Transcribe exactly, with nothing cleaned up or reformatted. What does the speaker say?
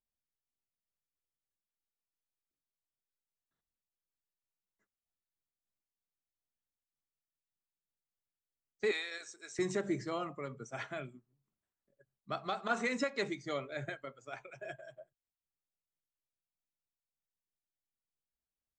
Sí, es, es ciencia ficción, para empezar. Má- má- más ciencia que ficción, para empezar.